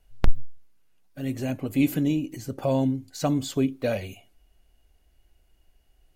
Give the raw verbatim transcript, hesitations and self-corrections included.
An example of euphony is the poem "Some Sweet Day".